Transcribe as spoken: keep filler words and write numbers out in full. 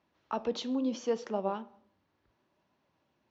а почему не все слова